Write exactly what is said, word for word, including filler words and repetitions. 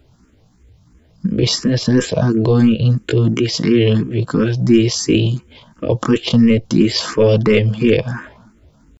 Businesses are going into this area because they see opportunities for them here.